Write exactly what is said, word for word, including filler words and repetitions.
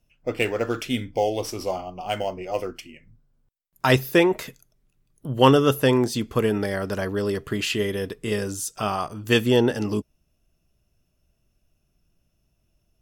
okay, whatever team Bolus is on, I'm on the other team. I think one of the things you put in there that I really appreciated is uh, Vivian and Luke.